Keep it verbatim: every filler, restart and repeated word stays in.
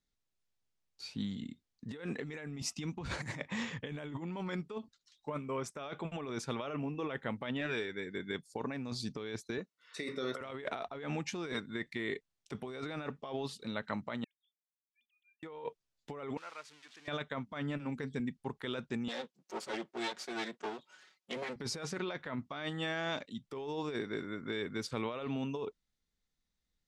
Sí, yo en- mira, en mis tiempos, en algún momento, cuando estaba como lo de salvar al mundo, la campaña de, de, de, de Fortnite, no sé si todavía esté, Sí, todo pero está. había, había mucho de, de que te podías ganar pavos en la campaña. Yo, por alguna razón, yo tenía la campaña, nunca entendí por qué la tenía, o sea, yo podía acceder y todo. Y me empecé a hacer la campaña y todo de, de, de, de de salvar al mundo